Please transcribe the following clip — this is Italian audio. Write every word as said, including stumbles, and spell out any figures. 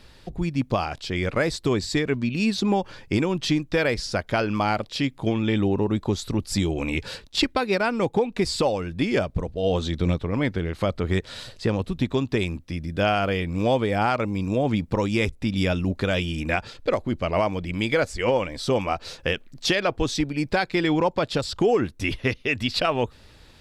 qui di pace, il resto è servilismo e non ci interessa calmarci con le loro ricostruzioni. Ci pagheranno con che soldi? A proposito naturalmente del fatto che siamo tutti contenti di dare nuove armi, nuovi proiettili all'Ucraina, però qui parlavamo di immigrazione, insomma eh, c'è la possibilità che l'Europa ci ascolti, diciamo.